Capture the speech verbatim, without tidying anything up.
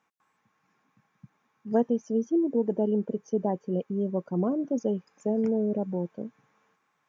В этой связи мы благодарим Председателя и его команду за их ценную работу.